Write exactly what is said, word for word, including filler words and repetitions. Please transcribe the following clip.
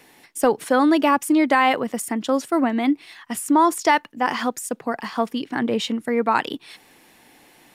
So fill in the gaps in your diet with Essentials for Women, a small step that helps support a healthy foundation for your body.